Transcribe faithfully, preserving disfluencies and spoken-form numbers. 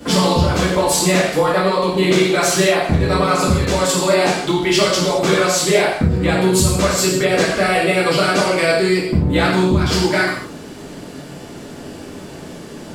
Продолжаем выпал снег, твой давно тут не видно след. Где-то мазанный твой силуэт, тут песочек вырос свет. Я тут сам по себе, так мне нужна только ты. Я тут машу как